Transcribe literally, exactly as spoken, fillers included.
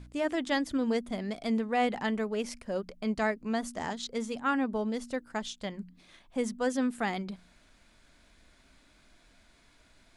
The other gentleman with him, in the red under-waistcoat and dark mustache, is the Honorable Mister Crushton, his bosom friend.